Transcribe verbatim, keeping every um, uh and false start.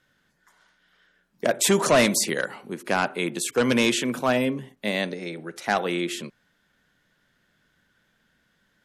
Got two claims here. We've got a discrimination claim and a retaliation.